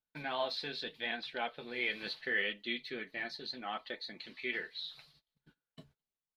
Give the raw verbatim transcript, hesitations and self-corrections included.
Analysis advanced rapidly in this period due to advances in optics and computers.